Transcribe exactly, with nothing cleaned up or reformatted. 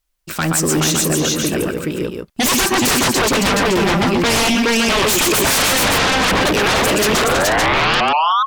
find solutions that work for you. For you.